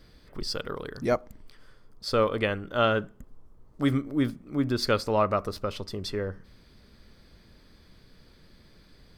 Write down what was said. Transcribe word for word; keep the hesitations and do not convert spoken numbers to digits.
we said earlier. Yep. So again, uh, we've we've we've discussed a lot about the special teams here.